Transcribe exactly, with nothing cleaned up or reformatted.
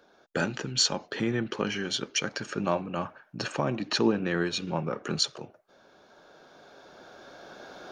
Bentham saw pain and pleasure as objective phenomena and defined utilitarianism on that principle.